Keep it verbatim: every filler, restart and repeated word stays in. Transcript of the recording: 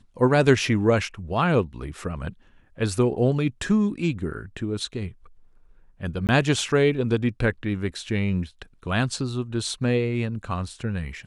or rather she rushed wildly from it, as though only too eager to escape. And the magistrate and the detective exchanged glances of dismay and consternation.